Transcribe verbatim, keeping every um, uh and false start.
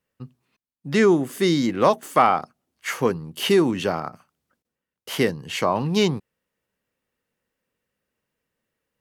劉妃落花春秋日，天上人